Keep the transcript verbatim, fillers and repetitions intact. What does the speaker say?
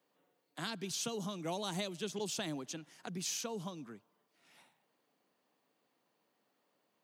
And I'd be so hungry. All I had was just a little sandwich, and I'd be so hungry.